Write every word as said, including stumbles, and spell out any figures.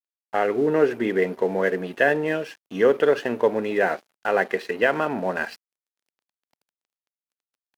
Algunos viven como ermitaños y otros en comunidad, a la que se llaman monasterios.